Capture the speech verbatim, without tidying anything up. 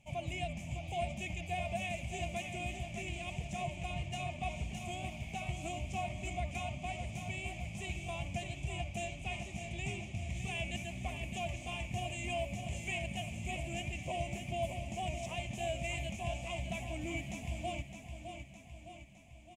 Verliert, Vorstücke der Welt, hier bei Tönen, die am Schauen, ein Name, auf den Föhn, dein Hirn schäumt über Karten, weiter Spiel, Siegmann penetriert mit seinem Glied, brennende Backen sollte mein Podium, währenddessen fährst du in den Boden vor, und ich halte Rede von Auslakolyten, und